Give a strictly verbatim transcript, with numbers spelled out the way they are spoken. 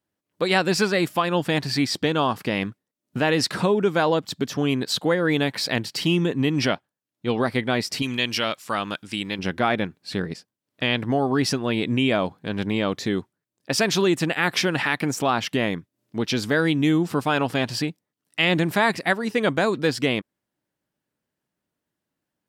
But yeah, this is a Final Fantasy spin-off game that is co-developed between Square Enix and Team Ninja. You'll recognize Team Ninja from the Ninja Gaiden series. And more recently, Nioh and Nioh two. Essentially, it's an action hack-and-slash game, which is very new for Final Fantasy. And in fact, everything about this game